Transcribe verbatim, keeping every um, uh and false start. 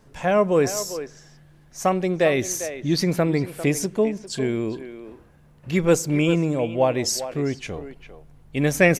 Parable is something that is using something physical to give us meaning of what is spiritual. In a sense,